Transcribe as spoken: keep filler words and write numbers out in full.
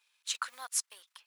She could not speak.